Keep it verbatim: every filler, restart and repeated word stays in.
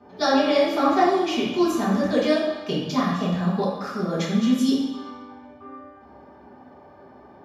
老年人防范意识不强的特征，给诈骗团伙可乘之机。